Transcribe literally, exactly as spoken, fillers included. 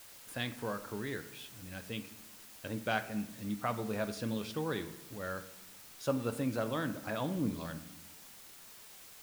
thank for our careers. I mean, I think, I think back, and, and you probably have a similar story where some of the things I learned, I only learned